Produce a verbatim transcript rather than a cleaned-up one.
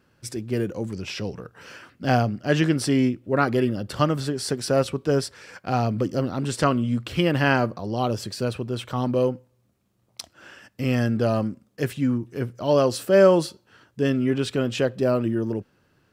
to get it over the shoulder. Um, as you can see, we're not getting a ton of su success with this, um, but I'm, I'm just telling you, you can have a lot of success with this combo. And um, if you if all else fails, then you're just going to check down to your little